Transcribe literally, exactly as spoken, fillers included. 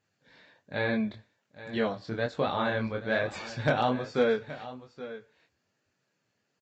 And, and yeah, so that's where I am with that. So I'm also, I'm also